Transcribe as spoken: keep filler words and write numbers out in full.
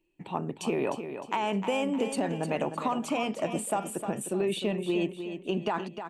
upon material, and then determine the metal content of the subsequent solution with inductive